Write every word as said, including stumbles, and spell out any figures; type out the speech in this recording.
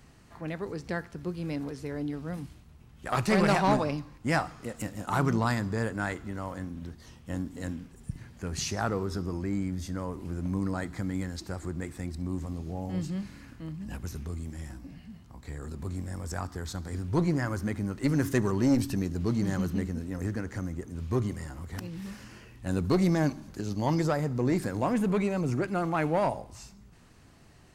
Whenever it was dark, the boogeyman was there in your room. Yeah, I'll tell you what happened. In the hallway. Yeah, and I would lie in bed at night, you know, and and and the shadows of the leaves, you know, with the moonlight coming in and stuff would make things move on the walls. Mm-hmm. Mm-hmm. That was the boogeyman. Mm-hmm. Okay, or the boogeyman was out there or something. The boogeyman was making the, even if they were leaves to me, the boogeyman mm-hmm. was making the, you know, he's going to come and get me. The boogeyman, okay? Mm-hmm. And the boogeyman, as long as I had belief in it, as long as the boogeyman was written on my walls,